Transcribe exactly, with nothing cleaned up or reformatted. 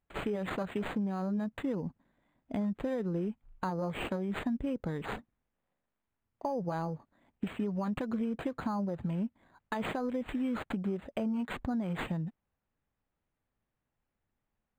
Fierce Oficial Natal, and thirdly, I will show you some papers. Oh well, if you won't agree to come with me, I shall refuse to give any explanation.